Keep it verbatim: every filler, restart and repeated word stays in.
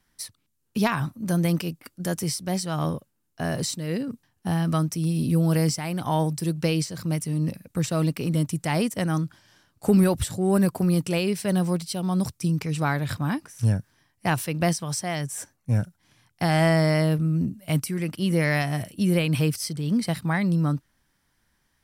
Ja, dan denk ik dat is best wel uh, sneu. Uh, want die jongeren zijn al druk bezig met hun persoonlijke identiteit. En dan kom je op school en dan kom je in het leven... en dan wordt het je allemaal nog tien keer zwaarder gemaakt. Ja, ja vind ik best wel sad. Ja. Uh, en natuurlijk, ieder, uh, iedereen heeft zijn ding, zeg maar. Niemand